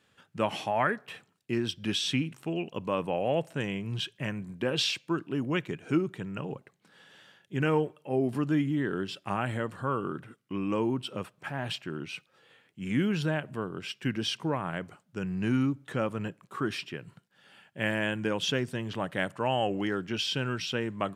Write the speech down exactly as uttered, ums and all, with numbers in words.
The heart is deceitful above all things and desperately wicked. Who can know it? You know, over the years, I have heard loads of pastors use that verse to describe the new covenant Christian. And they'll say things like, after all, we are just sinners saved by